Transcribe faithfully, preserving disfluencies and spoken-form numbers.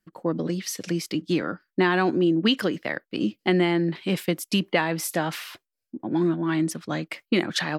core beliefs at least a year. Now, I don't mean weekly therapy. And then if it's deep dive stuff along the lines of like, you know, child